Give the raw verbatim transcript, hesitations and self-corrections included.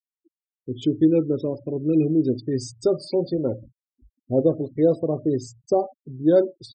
وتشوفي باش فرضنا لهم ميزان فيه ستة سنتيمتر، هذا في القياس راه فيه ستة ديال